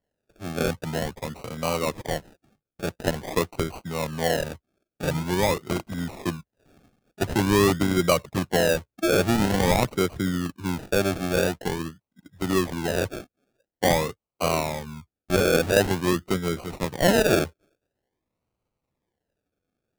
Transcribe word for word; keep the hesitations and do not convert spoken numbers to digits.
want the more attention, and now that's got a conversation on now. And you're right, it, you should, it should really be that people uh, who want to watch this, who, who follow the law, because videos are awful. But, um, the other good thing is just like, oh,